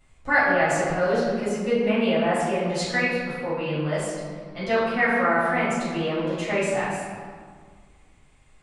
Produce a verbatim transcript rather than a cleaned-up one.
Partly, I suppose, because a good many of us get into scrapes before we enlist and don't care for our friends to be able to trace us.